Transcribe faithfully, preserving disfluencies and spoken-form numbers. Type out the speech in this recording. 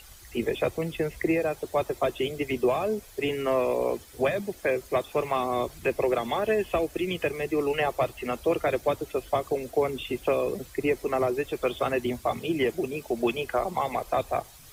active. Și atunci înscrierea se poate face individual, prin web, pe platforma de programare sau prin intermediul unui aparținător care poate să facă un cont și să înscrie până la zece persoane din familie, bunicul, bunica, mama, tata,